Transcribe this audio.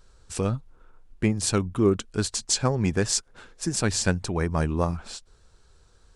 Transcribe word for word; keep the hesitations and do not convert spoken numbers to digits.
for being so good as to tell me this since I sent away my last.